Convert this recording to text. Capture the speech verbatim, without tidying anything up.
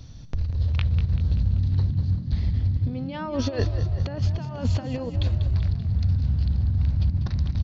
Меня уже достало салют.